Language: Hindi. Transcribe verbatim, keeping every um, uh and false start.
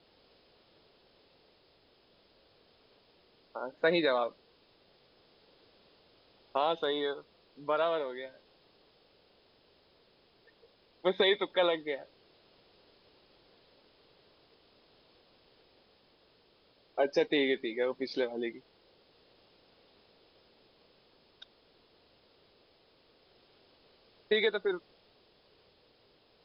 हाँ सही जवाब। हाँ सही है। बराबर हो गया। वो सही तुक्का लग गया। अच्छा ठीक है ठीक है, वो पिछले वाले की। ठीक है तो फिर